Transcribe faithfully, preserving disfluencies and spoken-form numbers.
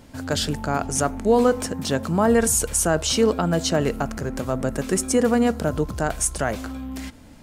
кошелька Zapwallet Джек Маллерс сообщил о начале открытого бета-тестирования продукта Strike.